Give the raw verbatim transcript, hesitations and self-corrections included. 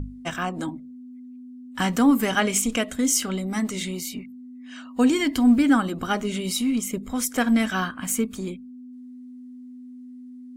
vers Adam. Adam verra les cicatrices sur les mains de Jésus. Au lieu de tomber dans les bras de Jésus, il se prosternera à ses pieds.